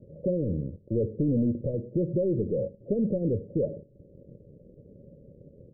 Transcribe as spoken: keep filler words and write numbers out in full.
Sand was seen in these parts just days ago. Some kind of ship.